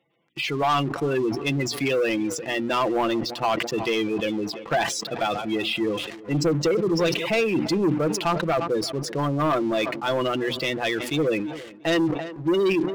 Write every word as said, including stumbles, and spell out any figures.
Sharon clearly was in his feelings and not wanting to talk to David and was pressed about the issue until David was like, hey, dude, let's talk about this. What's going on? Like, I want to understand how you're feeling. And really